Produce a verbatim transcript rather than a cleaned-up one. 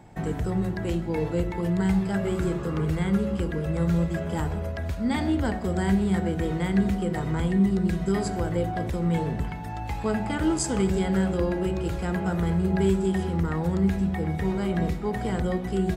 Te tome peibo obepo imanka belle tomenani que gueñomo dicado. Nani bacodani abedenani que damaini ni dos guadepo tomenga. Juan Carlos Orellana dobe que campa mani belle gemaone tipempoga y me poke adoque y